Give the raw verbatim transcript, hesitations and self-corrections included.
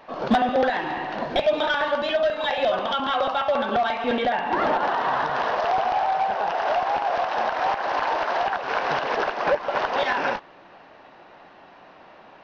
Manungkulan. Eh kung makahalubilo ko yung mga iyon, makamawa pa ako ng low I Q nila.